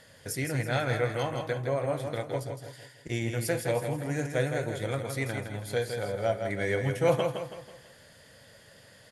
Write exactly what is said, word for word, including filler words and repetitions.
vecinos y nada, me dijeron, no, no tembló, algo, otra cosa. Y no sé, eso fue un ruido extraño que escuché en la cocina, no sé, la verdad, y me dio mucho,